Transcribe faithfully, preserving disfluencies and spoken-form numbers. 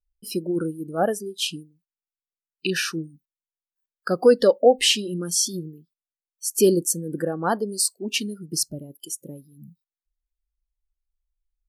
Фигуры едва различимы. И шум. Какой-то общий и массивный. Стелется над громадами скученных в беспорядке строений.